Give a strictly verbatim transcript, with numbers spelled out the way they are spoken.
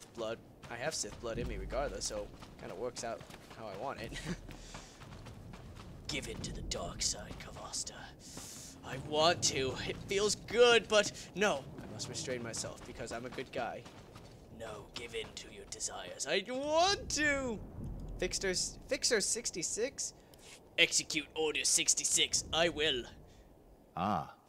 blood. I have Sith blood in me regardless, so kind of works out how I want it. Give in to the dark side, Kavasta. I want to. It feels good, but no. I must restrain myself because I'm a good guy. No, give in to your desires. I want to. Fixer, Fixer sixty-six? Execute Order sixty-six. I will. Ah,